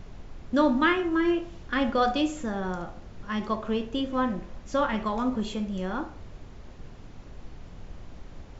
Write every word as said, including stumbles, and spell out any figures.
No, my my I got this uh I got creative one. So I got one question here.